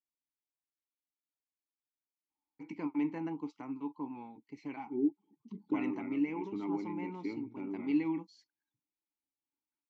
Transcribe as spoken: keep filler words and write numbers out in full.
Prácticamente andan costando como, ¿qué será? Uh, claro, cuarenta claro, mil es euros, una más o buena menos, inversión, claro, cincuenta claro. mil euros.